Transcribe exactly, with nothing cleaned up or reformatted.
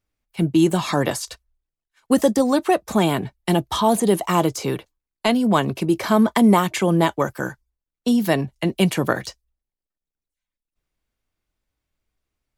can be the hardest. With a deliberate plan and a positive attitude, anyone can become a natural networker, even an introvert.